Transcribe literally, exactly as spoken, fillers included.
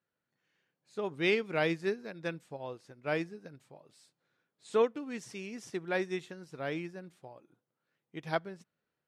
So wave rises and then falls and rises and falls. So too we see civilizations rise and fall. It happens